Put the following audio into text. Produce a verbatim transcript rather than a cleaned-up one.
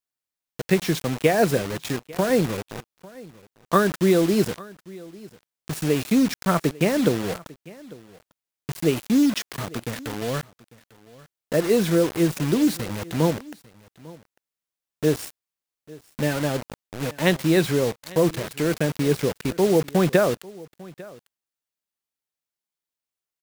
pictures from Gaza that you're crying over aren't real either. This is a huge propaganda war. This is a huge propaganda war that Israel is losing at the moment. This now, now, you know, anti-Israel protesters, anti-Israel people will point out